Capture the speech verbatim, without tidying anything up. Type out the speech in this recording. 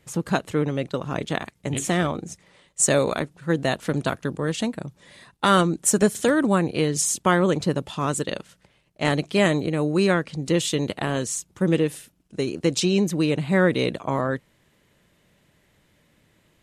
So cut through an amygdala hijack and sounds. So I've heard that from Doctor Boroshenko. Um, so the third one is spiraling to the positive. And again, you know, we are conditioned as primitive, the, the genes we inherited are